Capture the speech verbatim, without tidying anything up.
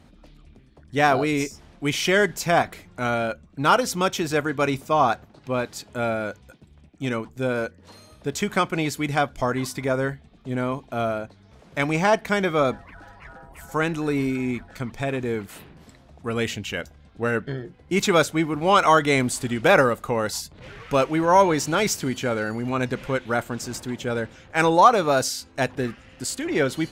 Yeah, That's... we we shared tech. Uh, not as much as everybody thought, but uh, you know, the the two companies, we'd have parties together. You know, uh, and we had kind of a friendly, competitive relationship where mm. each of us, we would want our games to do better, of course, but we were always nice to each other and we wanted to put references to each other. And a lot of us at the, the studios, we,